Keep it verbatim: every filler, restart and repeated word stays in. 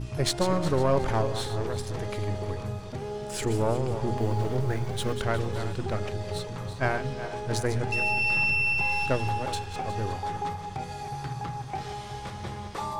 They stormed the royal palace and arrested the king and queen, threw all who bore noble names or titles into dungeons, and, as they had government of their own.